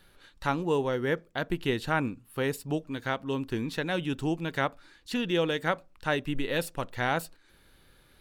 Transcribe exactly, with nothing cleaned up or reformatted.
ทั้ง ดับเบิลยู ดับเบิลยู ดับเบิลยู ดอท แอปพลิเคชัน Facebook นะครับรวมถึง Channel YouTube นะครับชื่อเดียวเลยครับ Thai พี บี เอส Podcast